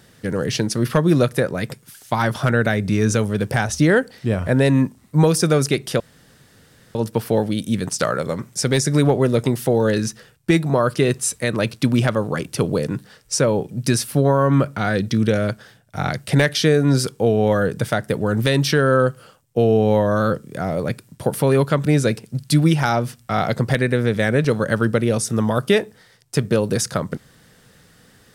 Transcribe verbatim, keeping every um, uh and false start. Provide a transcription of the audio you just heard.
generation. So we've probably looked at like five hundred ideas over the past year. Yeah. And then most of those get killed before we even started them. So basically what we're looking for is big markets and like, do we have a right to win? So does Forum, uh, due to uh, connections or the fact that we're in venture or uh, like portfolio companies, like do we have uh, a competitive advantage over everybody else in the market to build this company?